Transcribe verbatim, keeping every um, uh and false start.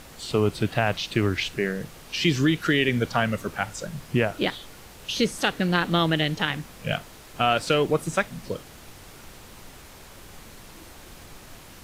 So it's attached to her spirit. She's recreating the time of her passing. Yeah. Yeah. She's stuck in that moment in time. Yeah. Uh, so what's the second flip?